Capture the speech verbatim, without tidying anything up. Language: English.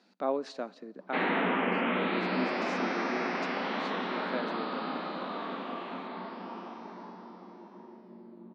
Bowers started after hours. It was easy to see the weary team sitting in the affairs window.